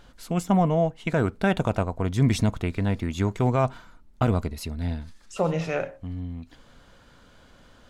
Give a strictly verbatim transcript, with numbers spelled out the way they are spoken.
そうしたものを被害を訴えた方がこれ準備しなくてはいけないという状況があるわけですよね。そうです。うん